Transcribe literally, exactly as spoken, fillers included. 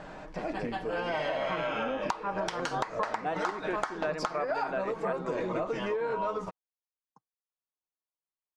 Mən ilk köçkünlərin problemləri.